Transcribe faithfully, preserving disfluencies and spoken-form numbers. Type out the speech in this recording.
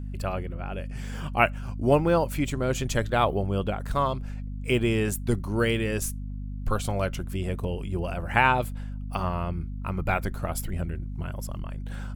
you talking about it. All right, One Wheel Future Motion. Check it out, one wheel dot com. It is the greatest personal electric vehicle you will ever have. Um, I'm about to cross three hundred miles on mine.